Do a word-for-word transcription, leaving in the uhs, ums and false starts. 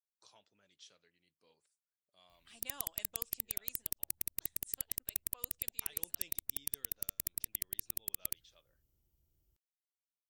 complement each other. You need both. Um, I know, and both can yeah. be reasonable. So, like both can be. I reasonable. don't think either of them can be reasonable without each other.